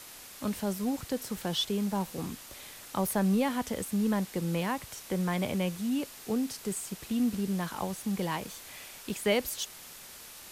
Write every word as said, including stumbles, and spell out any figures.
und versuchte zu verstehen, warum. Außer mir hatte es niemand gemerkt, denn meine Energie und Disziplin blieben nach außen gleich. Ich selbst